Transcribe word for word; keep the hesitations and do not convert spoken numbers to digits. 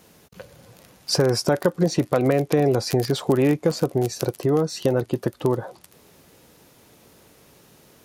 Se destaca principalmente en las ciencias jurídicas, administrativas y en arquitectura.